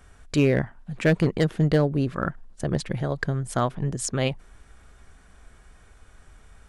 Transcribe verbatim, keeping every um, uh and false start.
"Dear, a drunken infidel weaver," said Mister Hill to himself in dismay.